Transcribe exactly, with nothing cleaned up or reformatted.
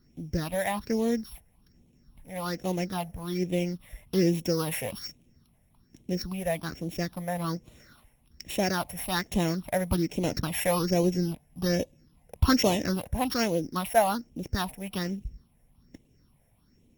better afterwards. You're like, oh my god, breathing is delicious. This weed I got from Sacramento. Shout out to Sacktown. Everybody who came out to my shows. I was in the Punchline. I was at Punchline with Marcella this past weekend.